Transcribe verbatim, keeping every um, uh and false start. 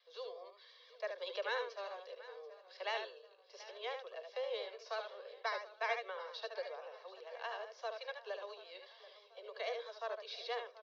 زوم. تعرف هي كمان صارت إنه خلال التسعينيات والألفين صار بعد بعد ما شددوا على الهوية الآد صار في نقد للهوية إنه كأنها صارت إشي جامد،